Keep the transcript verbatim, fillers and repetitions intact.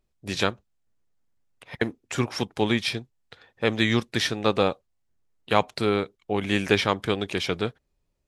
diyeceğim. Hem Türk futbolu için hem de yurt dışında da yaptığı o Lille'de şampiyonluk yaşadı.